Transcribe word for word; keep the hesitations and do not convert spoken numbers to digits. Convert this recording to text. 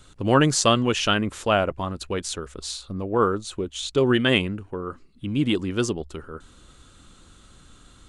The morning sun was shining flat upon its white surface, and the words, which still remained, were immediately visible to her.